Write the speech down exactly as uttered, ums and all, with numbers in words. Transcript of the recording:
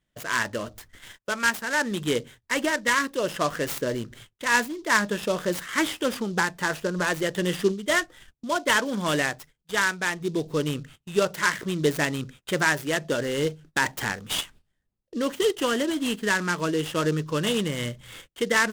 اعداد و مثلا میگه اگر ده تا شاخص داریم که از این ده تا شاخص هشت تاشون بدتر شدن وضعیت رو نشون میدن، ما در اون حالت جمع بندی بکنیم یا تخمین بزنیم که وضعیت داره بدتر میشه. نکته جالب دیگه که در مقاله اشاره میکنه اینه که در